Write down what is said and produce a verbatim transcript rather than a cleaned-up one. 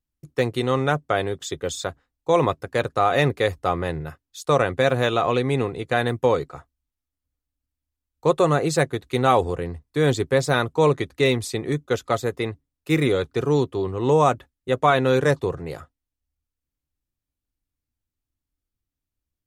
Sittenkin on näppäinyksikössä, kolmatta kertaa en kehtaa mennä. Storen perheellä oli minun ikäinen poika. Kotona isä kytki nauhurin, työnsi pesään kolmekymmentä Gamesin ykköskasetin, kirjoitti ruutuun Load ja painoi returnia.